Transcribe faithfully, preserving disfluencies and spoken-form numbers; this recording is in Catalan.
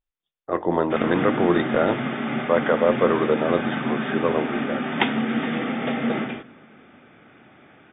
El comandament republicà va acabar per ordenar la dissolució de la unitat.